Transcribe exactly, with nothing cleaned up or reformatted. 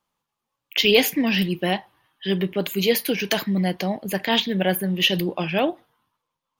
Czy jest możliwe, żeby po dwudziestu rzutach monetą za każdym razem wyszedł orzeł?